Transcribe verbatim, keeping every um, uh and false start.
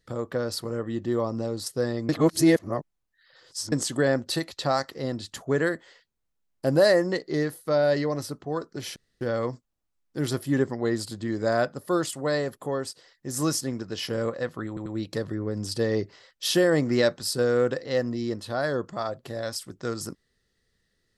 POCUS, whatever you do on those things. Instagram, TikTok, and Twitter. And then if uh, you want to support the show, there's a few different ways to do that. The first way, of course, is listening to the show every week, every Wednesday, sharing the episode and the entire podcast with those that